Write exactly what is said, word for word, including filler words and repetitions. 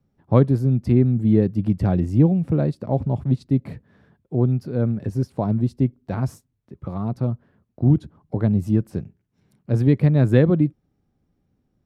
Heute sind Themen wie Digitalisierung vielleicht auch noch wichtig und ähm, es ist vor allem wichtig, dass die Berater gut organisiert sind. Also wir kennen ja selber die